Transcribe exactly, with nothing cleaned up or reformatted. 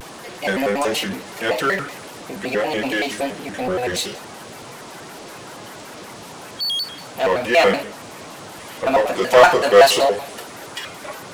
Everyone should enter your engagement frequency. Again, above the top of the vessel,